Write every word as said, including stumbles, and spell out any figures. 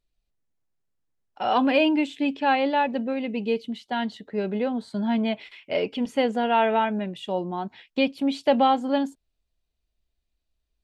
Ama en güçlü hikayeler de böyle bir geçmişten çıkıyor biliyor musun? Hani e, kimseye zarar vermemiş olman. Geçmişte bazılarının